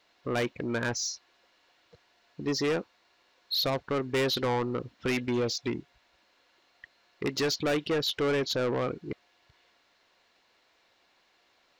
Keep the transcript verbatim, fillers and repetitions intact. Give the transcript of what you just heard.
like N A S. It is a software based on FreeBSD. It's just like a storage server.